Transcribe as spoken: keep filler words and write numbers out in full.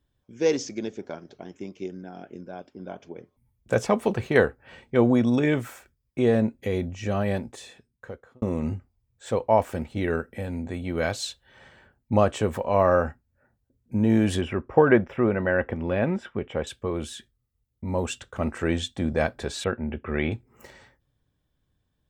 very significant, I think, in uh, in that in that way. That's helpful to hear. You know, we live in a giant cocoon so often here in the U S. Much of our news is reported through an American lens, which I suppose most countries do that to a certain degree.